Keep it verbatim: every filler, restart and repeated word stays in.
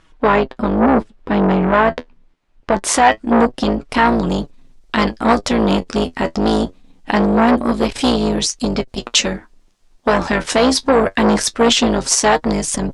ride unmoved by my wrath, but sat looking calmly and alternately at me and one of the figures in the picture, while her face bore an expression of sadness and